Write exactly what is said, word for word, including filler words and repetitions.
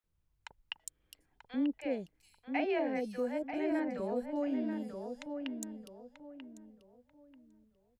Nke eye heto hekpena dɔwɔƒo yi.